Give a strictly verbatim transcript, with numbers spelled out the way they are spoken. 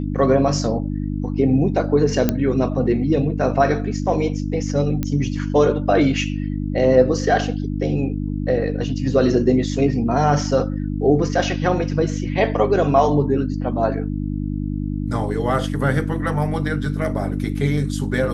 programação, porque muita coisa se abriu na pandemia, muita vaga, principalmente pensando em times de fora do país. É, você acha que tem, é, a gente visualiza demissões em massa, ou você acha que realmente vai se reprogramar o modelo de trabalho? Não, eu acho que vai reprogramar o modelo de trabalho, que quem souber